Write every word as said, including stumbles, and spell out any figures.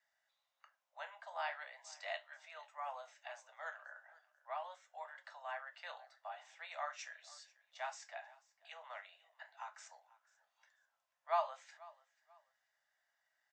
When Kalaira instead revealed Raloth as the murderer, Raloth ordered Kalaira killed by three archers, Jaska, Ilmari, and Axel. Raloth